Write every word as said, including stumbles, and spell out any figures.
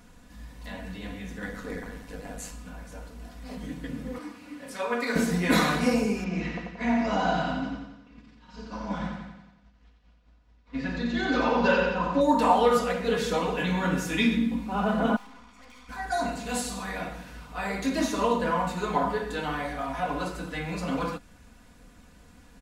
And the D M V is very clear that that's not acceptable. And so I went to go see him, like, hey, Grandpa, how's it going? He said, did you know that for four dollars I can get a shuttle anywhere in the city? I know, yes, so I, uh, I took the shuttle down to the market and I uh, had a list of things and I went to